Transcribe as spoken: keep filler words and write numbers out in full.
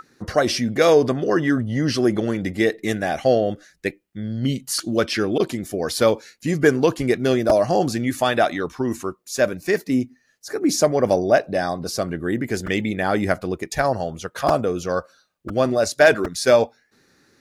price you go, the more you're usually going to get in that home that meets what you're looking for. So if you've been looking at million dollar homes and you find out you're approved for seven fifty, it's going to be somewhat of a letdown to some degree, because maybe now you have to look at townhomes or condos or one less bedroom. So